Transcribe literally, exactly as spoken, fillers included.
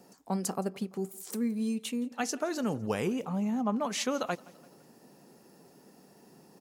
onto other people through YouTube? I suppose in a way I am. I'm not sure that I...